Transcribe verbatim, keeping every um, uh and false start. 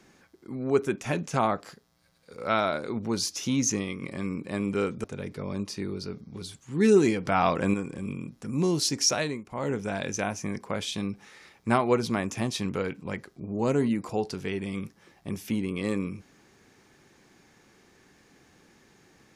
what the TED Talk uh, was teasing, and and the, the that I go into was a, was really about, and the, and the most exciting part of that is asking the question, not what is my intention, but like, what are you cultivating and feeding in?